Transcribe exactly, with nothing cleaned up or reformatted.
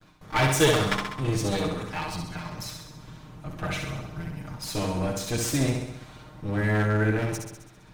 I'd say easily over a thousand pounds of pressure on it right now. So let's just see where it ends.